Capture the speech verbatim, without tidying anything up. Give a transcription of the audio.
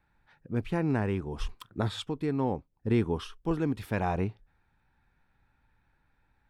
Με πιάνει ένα ρίγος. Να σας πω τι εννοώ. Ρίγος. Πώς λέμε τη Ferrari?